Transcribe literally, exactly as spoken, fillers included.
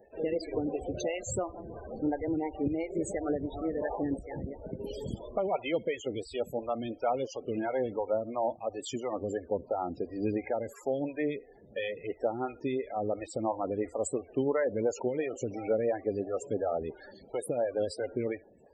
E adesso quanto è successo? Non abbiamo neanche i mezzi, siamo alla vigilia della finanziaria. Ma guardi, io penso che sia fondamentale sottolineare che il governo ha deciso una cosa importante, di dedicare fondi eh, e tanti alla messa a norma delle infrastrutture e delle scuole, io ci aggiungerei anche degli ospedali. Questa deve essere priorità.